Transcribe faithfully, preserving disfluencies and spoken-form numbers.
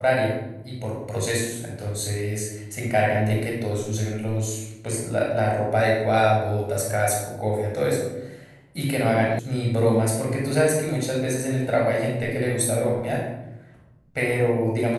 horaria y por procesos. Entonces se encargan de que todos usen los, pues, la, la ropa adecuada, botas, casco, cofia, todo eso. Y que no hagan ni bromas, porque tú sabes que muchas veces en el trabajo hay gente que le gusta bromear, pero digamos